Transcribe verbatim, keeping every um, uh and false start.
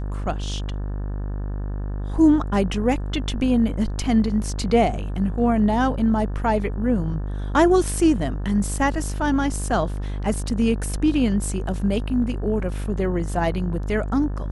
crushed, whom I directed to be in attendance today, and who are now in my private room, I will see them and satisfy myself as to the expediency of making the order for their residing with their uncle.